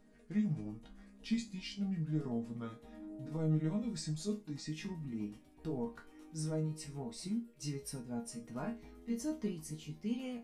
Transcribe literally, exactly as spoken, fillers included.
Ремонт. Частично меблированная. два миллиона восемьсот тысяч рублей. Торг. Звоните восемь девятьсот двадцать два пятьсот тридцать четыре